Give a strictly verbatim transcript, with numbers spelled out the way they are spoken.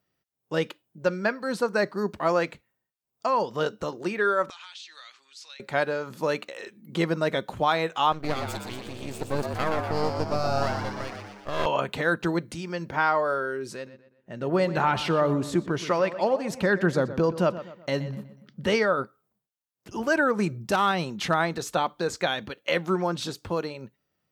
like the members of that group are like, oh, the the leader of the Hashira, who's like kind of like given like a quiet ambiance. Maybe he's the most powerful of the bunch. And like, oh, a character with demon powers, and and the Wind Hashira who's super strong. Like all these characters are built up, and they are literally dying trying to stop this guy, but everyone's just putting